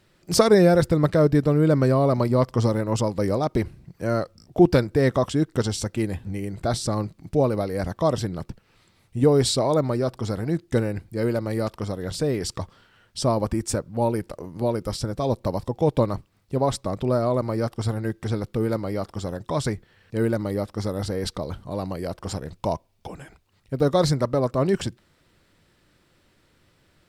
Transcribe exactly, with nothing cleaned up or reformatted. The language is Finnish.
Sarjan järjestelmä käytiin tuon ylemmän ja alemman jatkosarjan osalta jo läpi. Kuten T kaksikymmentäyksi niin tässä on puolivälierä-karsinnat, joissa alemman jatkosarjan ykkönen ja ylemmän jatkosarjan seiska saavat itse valita, valita sen, että aloittavatko kotona, ja vastaan tulee alemman jatkosarjan ykköselle tuo ylemmän jatkosarjan kasi, ja ylemmän jatkosarjan seiskalle alemman jatkosarjan kakkonen. Ja tuo karsinta pelataan yksi